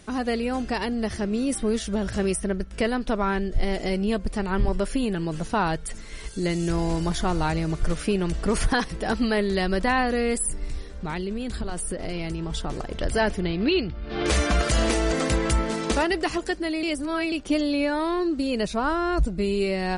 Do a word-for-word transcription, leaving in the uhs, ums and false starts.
هذا اليوم كأنه خميس ويشبه الخميس. أنا بتكلم طبعا نيابة عن الموظفين الموظفات لأنه ما شاء الله عليهم مكروفين ومكروفات. أما المدارس معلمين خلاص يعني ما شاء الله إجازات ونايمين. فنبدأ حلقتنا اللي اسمه كل يوم بنشاط ب